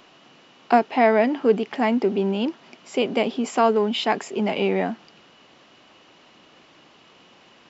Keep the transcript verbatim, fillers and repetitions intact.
A parent who declined to be named said that he saw loan sharks in the area